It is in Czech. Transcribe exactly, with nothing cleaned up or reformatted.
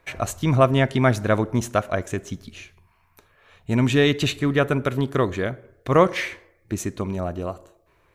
a s tím hlavně, jaký máš zdravotní stav a jak se cítíš. Jenomže je těžké udělat ten první krok, že? Proč by si to měla dělat?